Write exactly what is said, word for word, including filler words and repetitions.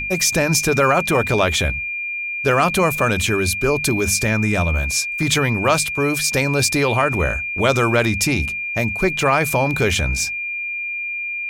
extends to their outdoor collection. Their outdoor furniture is built to withstand the elements, featuring rust-proof stainless steel hardware, weather-ready teak, and quick-dry foam cushions.